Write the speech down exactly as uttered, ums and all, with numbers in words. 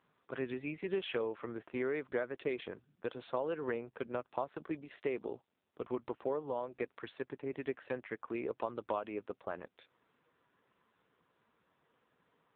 But it is easy to show from the theory of gravitation that a solid ring could not possibly be stable, but would before long get precipitated eccentrically upon the body of the planet.